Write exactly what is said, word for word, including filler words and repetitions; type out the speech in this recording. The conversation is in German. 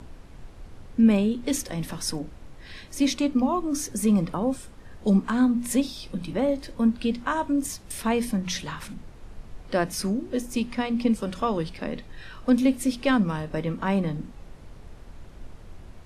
May ist einfach so. Sie steht morgens singend auf, umarmt sich und die Welt und geht abends pfeifend schlafen. Dazu ist sie kein Kind von Traurigkeit und legt sich gern mal bei dem einen